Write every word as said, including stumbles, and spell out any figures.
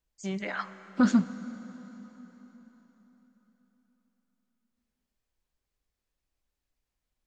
机这样。